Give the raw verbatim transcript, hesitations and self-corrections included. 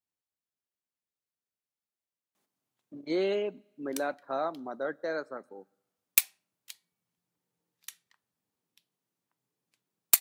ये मिला था मदर टेरेसा को।